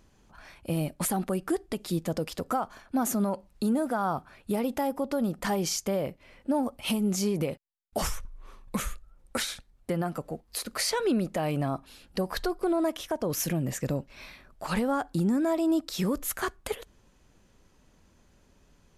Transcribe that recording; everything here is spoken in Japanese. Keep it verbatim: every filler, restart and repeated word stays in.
えー、お散歩行くって聞いた時とか、まあその犬がやりたいことに対しての返事でオフオフオフってなんかこうちょっとくしゃみみたいな独特の鳴き方をするんですけど、これは犬なりに気を使ってる